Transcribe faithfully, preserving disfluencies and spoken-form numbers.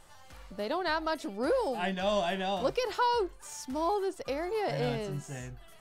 They don't have much room. I know, I know. Look at how small this area I know, is. It's insane.